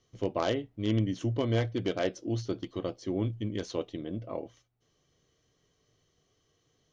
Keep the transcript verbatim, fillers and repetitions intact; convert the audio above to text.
Wobei nehmen die Supermärkte bereits Osterdekoration in ihr Sortiment auf.